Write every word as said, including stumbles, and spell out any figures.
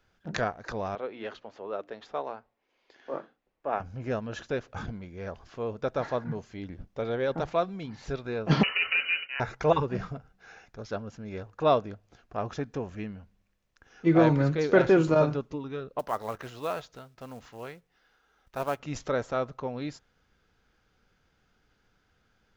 Cá, claro, e a responsabilidade tem que estar lá. Pá, Pá, Miguel, mas gostei. Ah, Miguel, foi, está a falar do meu filho. Estás a ver? Ele está a falar de mim, de certeza. Ah, Cláudio, que ele chama-se Miguel. Cláudio, pá, eu gostei de te ouvir, meu. Pá, é por isso que igualmente, eu espero ter acho importante ajudado. eu te ligar. Opa, claro que ajudaste, então não foi? Estava aqui estressado com isso.